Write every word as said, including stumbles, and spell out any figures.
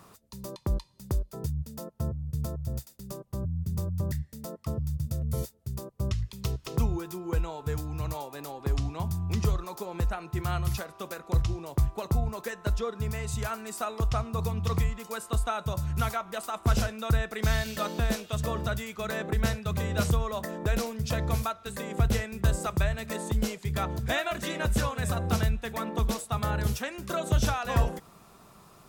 due due nove uno nove nove uno. Un giorno come tanti ma non certo per qualcuno. Qualcuno che da giorni, mesi, anni sta lottando contro chi di questo stato una gabbia sta facendo reprimendo. Attento, ascolta, dico reprimendo chi da solo denuncia e combatte si fa niente e sa bene che significa emarginazione. Esattamente quanto costa amare un centro sociale.